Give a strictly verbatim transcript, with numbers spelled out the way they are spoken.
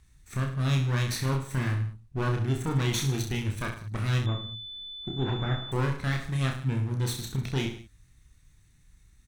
Front-line ranks held firm while the new formation was being effected behind them. We will go back for attack in the afternoon when this is complete.